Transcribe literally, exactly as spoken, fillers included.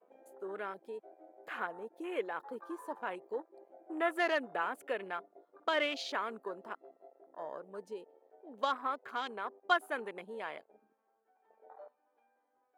Restaurant के खाने के इलाके की सफाई को नजरअंदाज करना परेशान कुन था और मुझे वहां खाना पसंद नहीं आया।